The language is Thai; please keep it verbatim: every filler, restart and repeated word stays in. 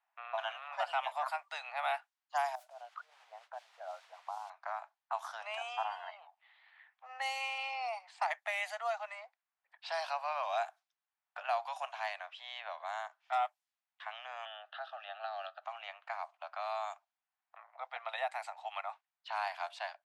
ตอนนั้นราคามันค่อนข้างตึงใช่ไหมใช่ครับตอนนั้นเพื่อนเลี้ยงกันเดี๋ยวเราเลี้ยงบ้างก็เอาคืนกันบ้างอะไรนี่สายเปย์ซะด้วยคนนี้ใช่ครับเพราะแบบว่าเราก็คนไทยเนาะพี่แบบว่าครับครั้งหนึ่งถ้าเขาเลี้ยงเราเราก็ต้องเลี้ยงกลับแล้วก็ก็เป็นมารยาททางสังคมอะเนาะใช่ครับใช่